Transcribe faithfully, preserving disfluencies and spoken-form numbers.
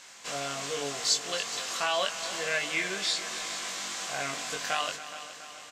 uh, little split collet that I use. I don't, the collet